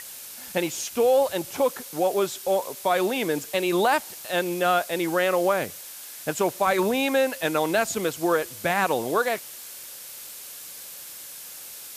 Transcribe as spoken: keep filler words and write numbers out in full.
And he stole and took what was Philemon's, and he left and, uh, and he ran away. And so Philemon and Onesimus were at battle. And we're going to